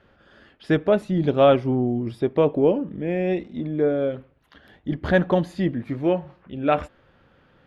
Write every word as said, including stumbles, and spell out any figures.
Je sais pas s'ils ragent ou je sais pas quoi, mais ils, euh, ils prennent comme cible, tu vois. Ils larcent.